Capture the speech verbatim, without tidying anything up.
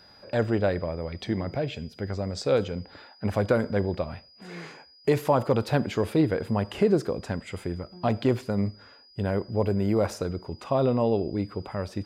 every day, by the way, to my patients, because I'm a surgeon, and if I don't, they will die. Mm. If I've got a temperature or fever, if my kid has got a temperature or fever, mm. I give them, you know, what in the U S they would call Tylenol, or what we call paracetamol.